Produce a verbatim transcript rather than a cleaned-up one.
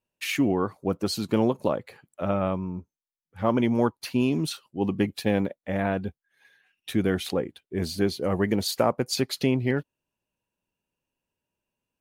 sure what this is going to look like. Um, how many more teams will the Big Ten add to their slate? Is this, are we going to stop at sixteen here?